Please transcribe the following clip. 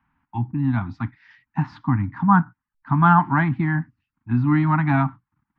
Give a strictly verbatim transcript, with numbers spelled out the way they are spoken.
Open it up. It's like escorting. Come on. Come out right here. This is where you want to go.